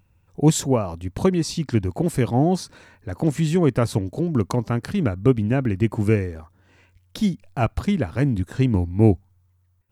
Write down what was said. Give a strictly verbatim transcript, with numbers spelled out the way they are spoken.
Au soir du premier cycle de conférences, la confusion est à son comble quand un crime abominable est découvert. Qui a pris la reine du crime au mot ?